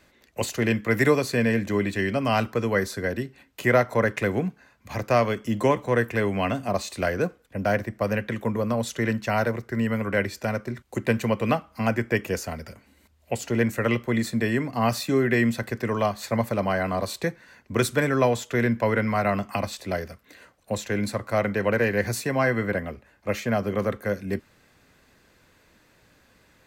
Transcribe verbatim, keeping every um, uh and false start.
Australian പ്രതിരോധ സേനയിൽ ജോലി ചെയ്യുന്ന നാൽപ്പത് വയസ്സുകാരി കിറ കൊറെക്ലെവും ഭർത്താവ് ഇഗോർ കൊറെക്ലെവുമാണ് അറസ്റ്റിലായത്. രണ്ടായിരത്തി പതിനെട്ടിൽ കൊണ്ടുവന്ന ഓസ്ട്രേലിയൻ ചാരവൃത്തി നിയമങ്ങളുടെ അടിസ്ഥാനത്തിൽ കുറ്റം ചുമത്തുന്ന ആദ്യത്തെ കേസാണിത്. ഓസ്ട്രേലിയൻ ഫെഡറൽ പോലീസിന്റെയും ആസിയോയുടെയും സഖ്യത്തിലുള്ള ശ്രമഫലമായാണ് അറസ്റ്റ്. ബ്രിസ്ബനിലുള്ള ഓസ്ട്രേലിയൻ പൗരന്മാരാണ് അറസ്റ്റിലായത്. ഓസ്ട്രേലിയൻ സർക്കാരിന്റെ വളരെ രഹസ്യമായ വിവരങ്ങൾ റഷ്യൻ അധികൃതർക്ക് ലഭ്യ